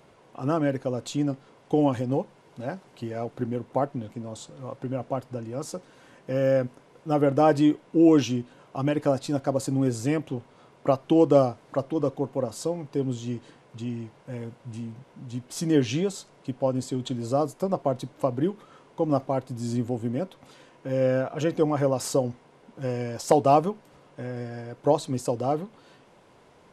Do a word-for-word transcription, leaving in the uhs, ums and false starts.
na América Latina com a Renault, né, que é o primeiro partner, que nós, a primeira parte da aliança. É, na verdade, hoje, a América Latina acaba sendo um exemplo para toda, para toda a corporação, em termos de, de, é, de, de sinergias que podem ser utilizadas, tanto na parte fabril como na parte de desenvolvimento. É, a gente tem uma relação é, saudável, é, próxima e saudável,